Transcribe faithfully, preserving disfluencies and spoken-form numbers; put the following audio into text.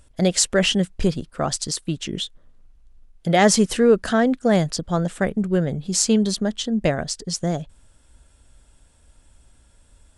An expression of pity crossed his features, and as he threw a kind glance upon the frightened women, he seemed as much embarrassed as they.